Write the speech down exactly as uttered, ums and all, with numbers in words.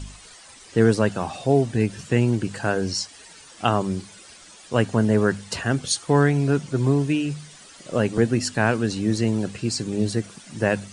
there was like a whole big thing because, um, like when they were temp scoring the, the movie, like Ridley Scott was using a piece of music that